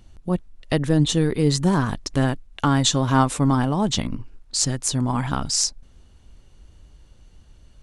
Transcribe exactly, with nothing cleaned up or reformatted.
"What adventure is that that I shall have for my lodging?" said Sir Marhaus.